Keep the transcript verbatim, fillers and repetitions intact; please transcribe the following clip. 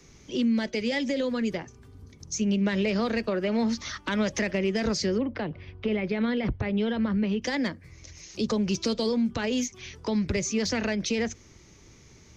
inmaterial de la humanidad. Sin ir más lejos, recordemos a nuestra querida Rocío Dúrcal, que la llaman la española más mexicana, y conquistó todo un país con preciosas rancheras